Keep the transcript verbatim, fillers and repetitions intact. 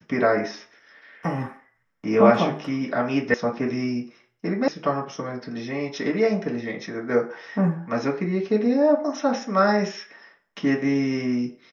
espirais. É, E eu acho concordo. que a minha ideia é só que ele, ele mesmo se torna uma pessoa mais inteligente. Ele é inteligente, entendeu? É, Mas eu queria que ele avançasse mais, que ele